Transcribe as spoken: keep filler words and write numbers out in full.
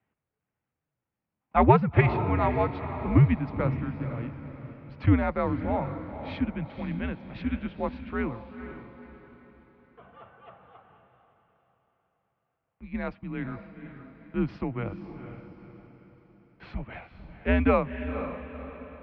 I wasn't patient when I watched the movie this past Thursday night. It was two and a half hours long. It should have been twenty minutes. I should have just watched the trailer. You can ask me later. It was so bad. So bad. And, uh...